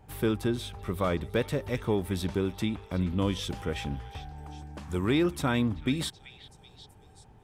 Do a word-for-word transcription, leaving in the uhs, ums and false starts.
filters provide better echo visibility and noise suppression. The real-time B